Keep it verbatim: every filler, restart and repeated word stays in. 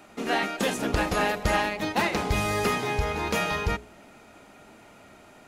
Black dressed in black lab bag.